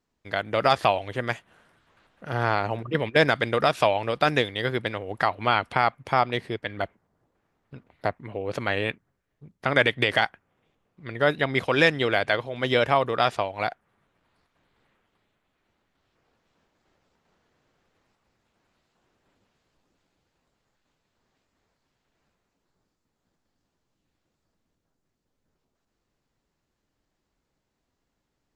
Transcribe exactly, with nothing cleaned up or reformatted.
กันโดตาสองใช่ไหมอ่าของที่ผมเล่นอ่ะเป็นโดตาสองโดตาหนึ่งนี่ก็คือเป็นโอ้โหเก่ามากภาพภาพนี่คือเป็นแบบแบบโอ้โหสมัยตั้งแต่เด็กๆอ่ะมันก็ยังมีคนเล่นอยู่แหละแต่ก็คงไม่เยอะเท่าโดตาสองละ